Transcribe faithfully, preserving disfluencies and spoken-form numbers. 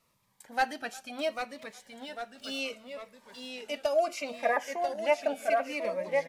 Воды почти нет, воды почти нет, воды почти и, нет, и это очень хорошо это для очень консервирования. Хорошо.